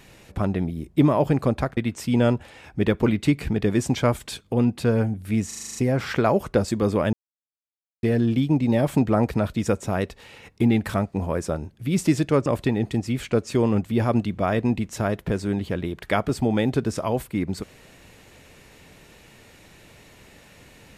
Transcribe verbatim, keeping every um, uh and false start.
Pandemie. Immer auch in Kontakt mit Medizinern, mit der Politik, mit der Wissenschaft. Und äh, wie sehr schlaucht das über so ein Der liegen die Nerven blank nach dieser Zeit in den Krankenhäusern. Wie ist die Situation auf den Intensivstationen und wie haben die beiden die Zeit persönlich erlebt? Gab es Momente des Aufgebens?